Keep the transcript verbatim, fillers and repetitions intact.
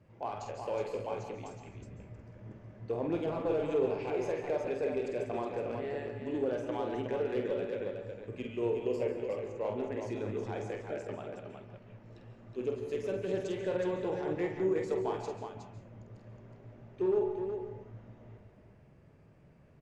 पाँच है, सौ एक सौ पाँच के बीच। तो हम लोग यहाँ पर अभी जो हाई साइड का प्रेशर गेज का इस्तेमाल कर रहे हैं, ब्लू वाला इस्तेमाल नहीं कर रहे, रेड वाला कर रहे हैं, क्योंकि लो लो साइड प्रॉब्लम है, इसीलिए हम लोग हाई साइड का इस्तेमाल कर रहे हैं। तो जब सेक्शन प्रेशर चेक कर रहे हो तो हंड्रेड टू एक सौ पाँच, तो